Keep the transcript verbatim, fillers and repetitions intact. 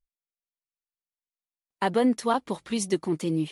Abonne-toi pour plus de contenu.